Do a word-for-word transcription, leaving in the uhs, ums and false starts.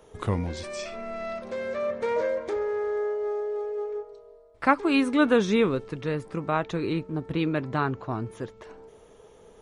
Kao muzici. Kako izgleda život džez trubača i, na primjer, dan koncerta?